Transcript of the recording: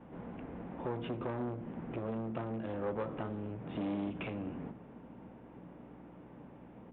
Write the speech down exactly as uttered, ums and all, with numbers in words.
Ho Chi Kong, Joel Tan and Robert Tan Jee Keng.